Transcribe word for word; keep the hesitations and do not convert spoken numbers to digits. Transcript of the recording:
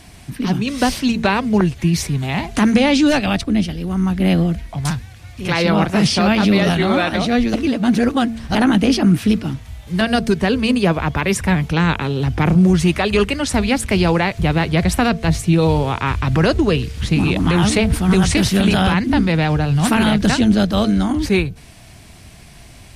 Flipar. A mi em va flipar moltíssim, eh? També ajuda que vaig conèixer l'Ewan McGregor. Home, I clar, això, llavors això, això també ajuda, ajuda, no? no? Això ajuda. I l'Evan Solomon ara mateix em flipa. No, no, totalment, i a, a part és que, clar, la part musical, jo el que no sabia és que hi haurà, hi ha, hi ha aquesta adaptació a, a Broadway, o sigui, no, deu ser, deu ser flipant de, també veure'l, no? Fan adaptacions de tot, no? Sí.